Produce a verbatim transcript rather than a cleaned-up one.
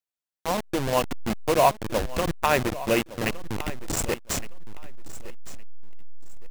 law was put off until sometime in late nineteen eighty-six.